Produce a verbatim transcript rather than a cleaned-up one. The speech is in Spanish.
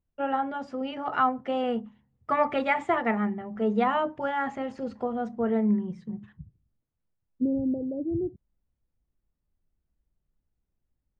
controlando a su hijo, aunque como que ya sea grande, aunque ya pueda hacer sus cosas por él mismo. Mira, en verdad yo no